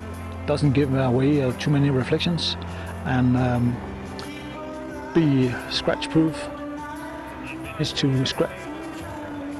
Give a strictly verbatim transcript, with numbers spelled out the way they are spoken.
doesn't give away uh, too many reflections, and um, be scratch proof is to scratch